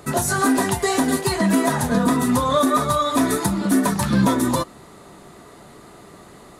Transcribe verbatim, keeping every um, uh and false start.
Pasa la gente me quiere mirar, amor.